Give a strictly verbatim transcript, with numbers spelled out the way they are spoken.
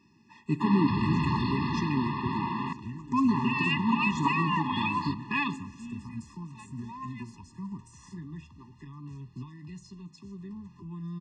E comunque entrambe ce ne metto. Poi altri due episodi importanti. Stefan Voss, der Ende Oscar Woods. Wir möchten auch gerne neue Gäste dazu gewinnen und